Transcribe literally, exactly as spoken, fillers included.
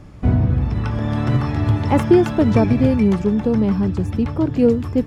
S P S Punjabi ਦੇ ਨਿਊਜ਼ਰੂਮ ਤੋਂ ਮੈਂ ਹਾਂ ਜਸਦੀਪ ਕੌਰ ਗਿੱਲ ਤੇ